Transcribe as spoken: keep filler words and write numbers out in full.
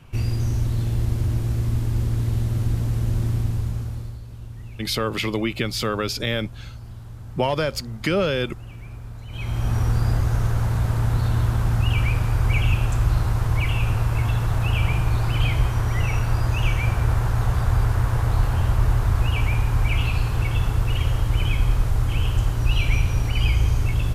service or the weekend service, and while that's good,